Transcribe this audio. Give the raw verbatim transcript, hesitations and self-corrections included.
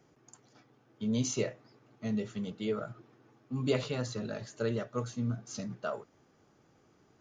Inicia, en definitiva, un viaje hacia la estrella próxima Centauri.